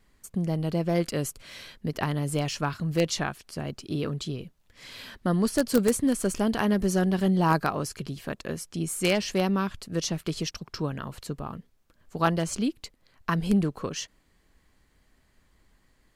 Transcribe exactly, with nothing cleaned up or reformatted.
Länder der Welt ist, mit einer sehr schwachen Wirtschaft seit eh und je. Man muss dazu wissen, dass das Land einer besonderen Lage ausgeliefert ist, die es sehr schwer macht, wirtschaftliche Strukturen aufzubauen. Woran das liegt? Am Hindukusch.